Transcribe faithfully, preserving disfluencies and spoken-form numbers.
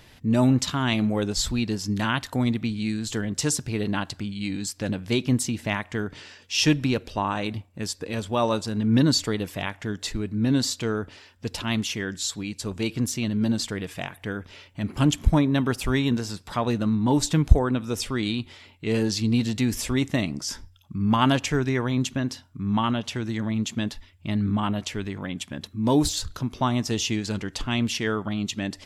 known time where the suite is not going to be used or anticipated not to be used, then a vacancy factor should be applied as, as well as an administrative factor to administer the time-shared suite. So vacancy and administrative factor. And punch point number three, and this is probably the most important of the three, is you need to do three things. Monitor the arrangement, monitor the arrangement, and monitor the arrangement. Most compliance issues under timeshare arrangement